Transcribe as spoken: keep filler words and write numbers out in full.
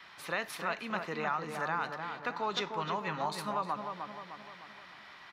sredstva i materijali za rad, također po novim osnovama